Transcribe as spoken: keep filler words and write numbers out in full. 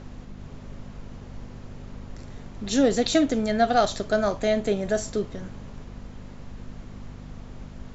джой зачем ты мне наврал что канал тнт недоступен